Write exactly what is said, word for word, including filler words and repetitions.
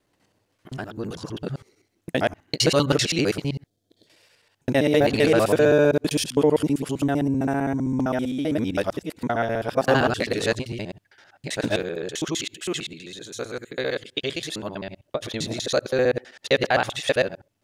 En jij even tussendoor niet volgens mij naar Miami, maar wacht even. Ik zei, sushi, sushi, dat is gisteren nog meer. Wat is dat? Ze hebben eigenlijk verder.